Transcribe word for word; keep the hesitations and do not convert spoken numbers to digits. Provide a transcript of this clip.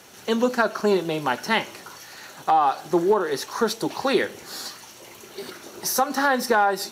And look how clean it made my tank. Uh, the water is crystal clear. Sometimes, guys,